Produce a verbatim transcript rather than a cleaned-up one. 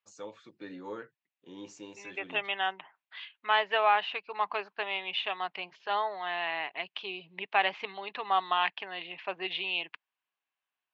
ação superior em ciência Em jurídica. determinada mas eu acho que uma coisa que também me chama atenção, eh, é que me parece muito uma máquina de fazer dinheiro.